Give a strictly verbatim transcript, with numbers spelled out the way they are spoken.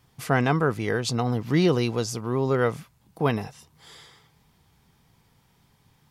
for a number of years and only really was the ruler of Gwynedd.